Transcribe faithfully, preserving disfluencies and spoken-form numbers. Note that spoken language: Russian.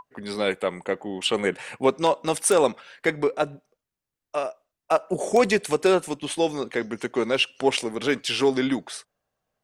не знаю, там, как у Шанель. Вот, но, но в целом, как бы от, а, а уходит вот этот вот условно, как бы такой, знаешь, пошлое выражение, тяжелый люкс.